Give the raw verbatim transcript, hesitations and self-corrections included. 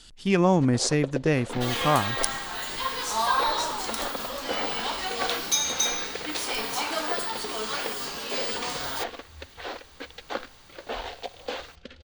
He alone may save the day for Okara.